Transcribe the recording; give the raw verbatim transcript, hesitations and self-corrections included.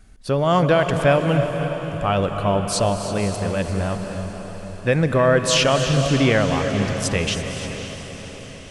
"So long, Doctor Feldman," the pilot called softly as they led him out. Then the guards shoved him through the airlock into the station.